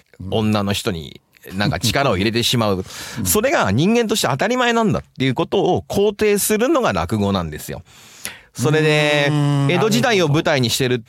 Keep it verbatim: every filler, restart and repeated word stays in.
女の人になんか力を入れてしまう。それが人間として当たり前なんだっていうことを肯定するのが落語なんですよ。それで、江戸時代を舞台にしてるっ